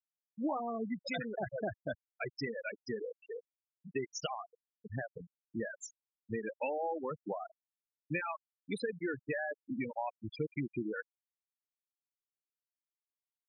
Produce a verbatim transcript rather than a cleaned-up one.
Whoa, you did it. I did. I did it. They saw it. It happened. Yes. Made it all worthwhile. Now, you said your dad, you know, often took you to their